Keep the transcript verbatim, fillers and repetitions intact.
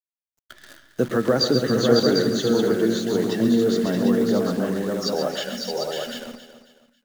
The Progressive Conservatives were reduced to a tenuous minority government in selection.